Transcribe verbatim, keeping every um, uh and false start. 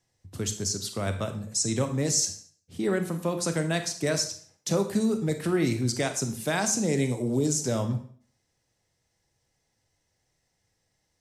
push the subscribe button so you don't miss hearing from folks like our next guest, Toku McCree, who's got some fascinating wisdom